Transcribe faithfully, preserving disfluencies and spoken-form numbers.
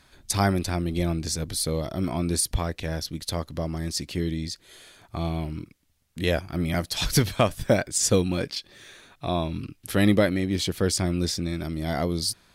time and time again on this episode, I'm on this podcast, we talk about my insecurities. Um, yeah, I mean, I've talked about that so much. Um, for anybody, maybe it's your first time listening. I mean, I, I was